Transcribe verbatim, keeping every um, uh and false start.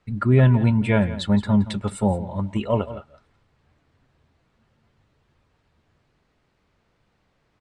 Gwion Wyn Jones went on to perform on The Oliver!